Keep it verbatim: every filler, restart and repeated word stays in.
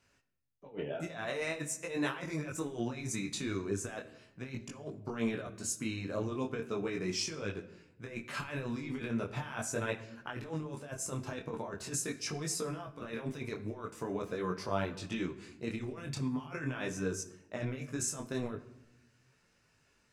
Oh yeah. Yeah, it's and I think that's a little lazy too, is that they don't bring it up to speed a little bit the way they should. They kind of leave it in the past, and I, I don't know if that's some type of artistic choice or not, but I don't think it worked for what they were trying to do. If you wanted to modernize this and make this something where